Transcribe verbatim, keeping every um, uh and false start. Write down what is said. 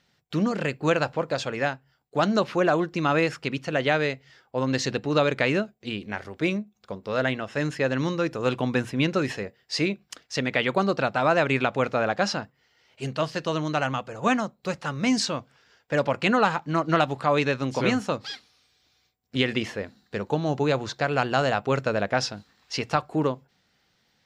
¿Tú no recuerdas por casualidad cuándo fue la última vez que viste la llave o donde se te pudo haber caído? Y Nasrupin, con toda la inocencia del mundo y todo el convencimiento, dice, sí, se me cayó cuando trataba de abrir la puerta de la casa. Y entonces todo el mundo alarmado, pero bueno, tú estás menso, ¿pero por qué no la, no, no la has buscado ahí desde un comienzo? Sí. Y él dice, pero ¿cómo voy a buscarla al lado de la puerta de la casa si está oscuro